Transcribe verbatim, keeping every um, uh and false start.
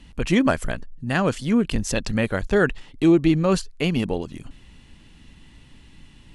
But you, my friend, now if you would consent to make our third, it would be most amiable of you.